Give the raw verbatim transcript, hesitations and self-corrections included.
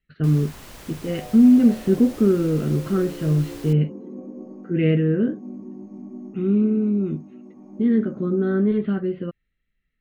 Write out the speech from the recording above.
方もいて、うん、でもすごくあの感謝をしてくれる。うーん。ね、なんかこんなね、サービスは